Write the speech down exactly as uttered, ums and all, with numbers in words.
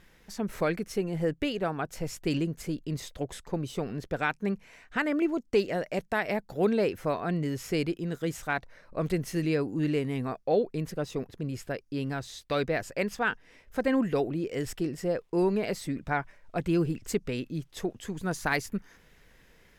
som Folketinget havde bedt om at tage stilling til Instrukskommissionens beretning, har nemlig vurderet, at der er grundlag for at nedsætte en rigsret om den tidligere udlændinge- og integrationsminister Inger Støjbergs ansvar for den ulovlige adskillelse af unge asylpar, og det er jo helt tilbage i to tusind og seksten.